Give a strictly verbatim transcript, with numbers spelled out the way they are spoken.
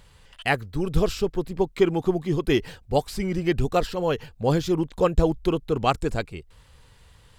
এক দুর্ধর্ষ প্রতিপক্ষের মুখোমুখি হতে বক্সিং রিংয়ে ঢোকার সময় মহেশের উৎকণ্ঠা উত্তরোত্তর বাড়তে থাকে।